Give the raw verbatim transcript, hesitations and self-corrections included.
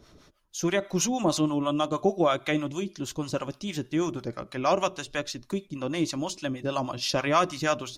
Suryakusuma sõnul on aga kogu aeg käinud võitlus konservatiivsete jõududega, kelle arvates peaksid kõik Indoneesia moslemid elama šariaadi seadust